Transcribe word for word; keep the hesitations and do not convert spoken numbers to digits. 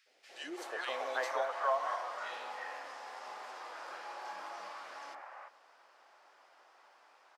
Beautiful painting like that.